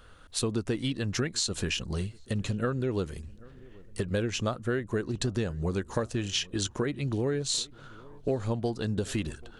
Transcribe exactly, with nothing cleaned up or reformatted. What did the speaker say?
so that they eat and drink sufficiently and can earn their living. It matters not very greatly to them whether Carthage is great and glorious or humbled and defeated.